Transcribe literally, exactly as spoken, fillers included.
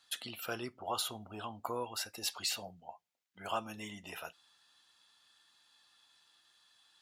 ce qu'il fallait pour assombrir encore cet esprit sombre, lui ramener l'idée fatale.